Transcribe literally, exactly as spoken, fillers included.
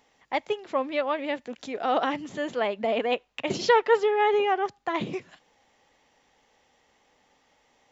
I think from here on we have to keep our answers like direct and short cause we're running out of time